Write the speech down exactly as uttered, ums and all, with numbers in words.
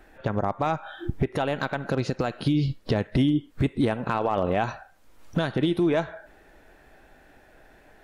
jam berapa, feed kalian akan ke reset lagi jadi feed yang awal ya. Nah, jadi itu ya.